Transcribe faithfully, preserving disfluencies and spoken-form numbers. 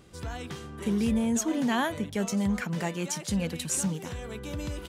들리는 소리나 느껴지는 감각에 집중해도 좋습니다.